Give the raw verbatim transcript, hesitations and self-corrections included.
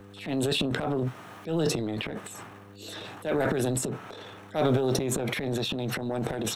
transition probability matrix that represents the probabilities of transitioning from one part of